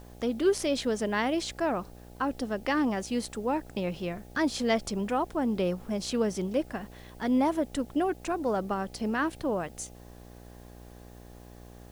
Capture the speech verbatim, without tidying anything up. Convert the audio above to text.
They do say she was an Irish girl, out of a gang as used to work near here, and she let him drop one day when she was in liquor, and never took no trouble about him afterwards.